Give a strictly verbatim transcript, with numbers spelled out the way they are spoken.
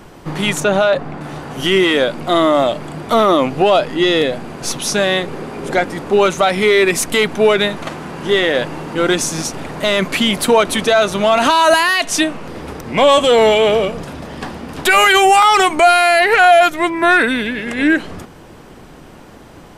Pizza Hut, yeah, uh, uh, what, yeah, that's what I'm saying. We got these boys right here, they skateboarding, yeah, yo, this is M P Tour two thousand one, holla at you, mother, do you wanna bang heads with me?